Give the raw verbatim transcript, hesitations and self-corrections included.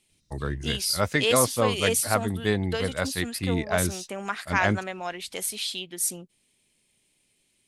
longer exist. Isso. I think Esse also, foi like, esses são having dos been dois with últimos filmes que SAP eu, assim, as tenho an marcado na ent memória de ter assistido, assim.